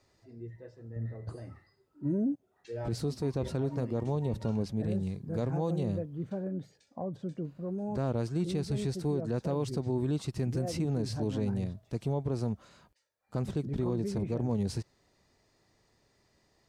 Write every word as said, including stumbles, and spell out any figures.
Присутствует абсолютная гармония в том измерении. Гармония. Да, различия существуют для того, чтобы увеличить интенсивность служения. Таким образом, конфликт приводится в гармонию.